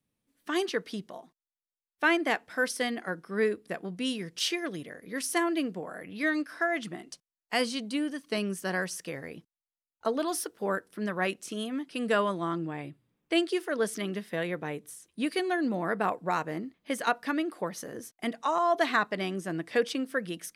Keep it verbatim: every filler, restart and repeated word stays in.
Find your people. Find that person or group that will be your cheerleader, your sounding board, your encouragement as you do the things that are scary. A little support from the right team can go a long way. Thank you for listening to Failure Bites. You can learn more about Robin, his upcoming courses, and all the happenings in the Coaching for Geeks